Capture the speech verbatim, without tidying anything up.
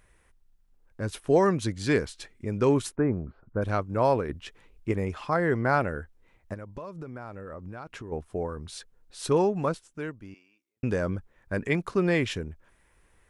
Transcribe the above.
As forms exist in those things that have knowledge in a higher manner and above the manner of natural forms, so must there be in them an inclination